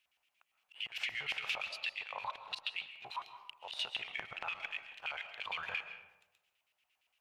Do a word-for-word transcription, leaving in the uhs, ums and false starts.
Hierfür verfasste er auch das Drehbuch. Außerdem übernahm er eine tragende Rolle.